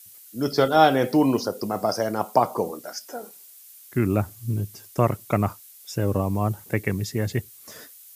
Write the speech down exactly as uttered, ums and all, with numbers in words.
Nyt se on ääneen tunnustettu, mä pääsen enää pakoon tästä. Kyllä, nyt tarkkana seuraamaan tekemisiäsi